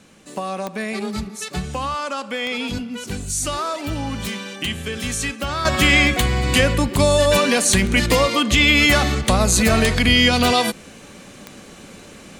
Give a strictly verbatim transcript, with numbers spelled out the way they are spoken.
Parabéns, parabéns, saúde e felicidade, que tu colha sempre todo dia, paz e alegria na lavoura.